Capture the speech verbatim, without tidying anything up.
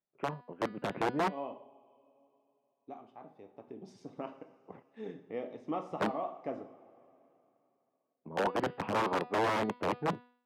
صح؟ غير بتاعة ليبيا؟ آه. لأ مش عارف هي بتاعة إيه بس هي اسمها الصحراء كذا. ما هو غير الصحراء الغربية يعني بتاعتنا؟